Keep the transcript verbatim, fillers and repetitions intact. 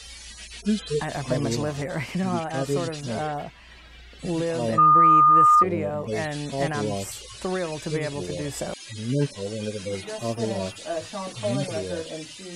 I, I pretty much live here. You know, I, I sort of uh, live and breathe this studio, and, and I'm thrilled to be able to do so. Just finished a Sean Coleman record, and she